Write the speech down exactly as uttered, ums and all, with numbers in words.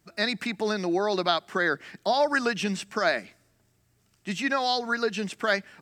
any people in the world about prayer. All religions pray. Did you know all religions pray?